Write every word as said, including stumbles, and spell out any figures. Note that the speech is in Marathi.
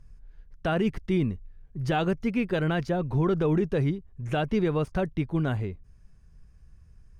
तारीख तीन जागतिकीकरणाच्या घोडदौडीतही जातिव्यवस्था टिकून आहे.